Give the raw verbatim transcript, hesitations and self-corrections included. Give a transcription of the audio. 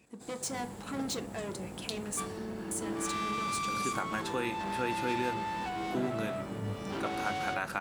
The bitter, pungent odor came as a sense to her nostrils. คือสามารถช่วยช่วยช่วยเรื่องกู้เงินกับทางธนาคาร